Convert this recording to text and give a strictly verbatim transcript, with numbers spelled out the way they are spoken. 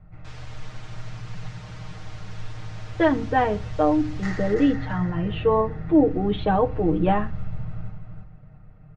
站在搜集的立场来说，不无小补呀。